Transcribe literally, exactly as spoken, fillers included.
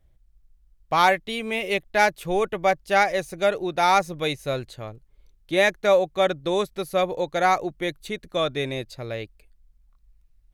पार्टीमे एकटा छोट बच्चा एसगर उदास बैसल छल किएक तँ ओकर दोस्तसभ ओकरा उपेक्षित कऽ देने छलैक।